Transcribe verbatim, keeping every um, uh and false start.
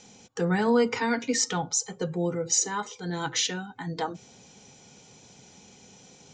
The railway currently stops at the border of South Lanarkshire and Dumbarton.